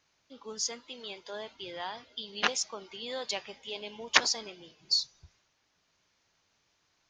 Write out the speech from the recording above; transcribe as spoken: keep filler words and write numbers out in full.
ningún sentimiento de piedad y vive escondido ya que tiene muchos enemigos.